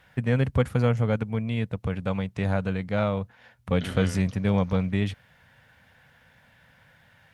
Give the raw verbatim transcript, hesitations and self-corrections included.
Dependendo, ele pode fazer uma jogada bonita, pode dar uma enterrada legal, pode fazer, Uhum. entendeu? Uma bandeja.